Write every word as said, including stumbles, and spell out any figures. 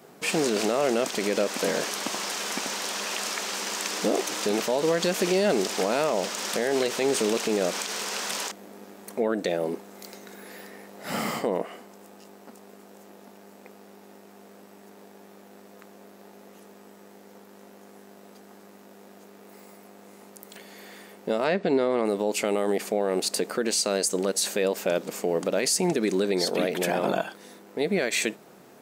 Options is not enough to get up there. Nope, didn't fall to our death again. Wow, apparently things are looking up. Or down. Huh. Now, I've been known on the Voltron Army forums to criticize the Let's Fail fad before, but I seem to be living it Speak, right traveler. now. Maybe I should